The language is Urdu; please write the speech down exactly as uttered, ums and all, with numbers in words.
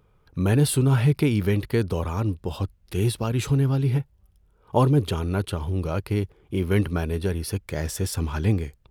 میں نے سنا ہے کہ ایونٹ کے دوران بہت تیز بارش ہونے والی ہے اور میں جاننا چاہوں گا کہ ایونٹ مینیجر اسے کیسے سنبھالیں گے۔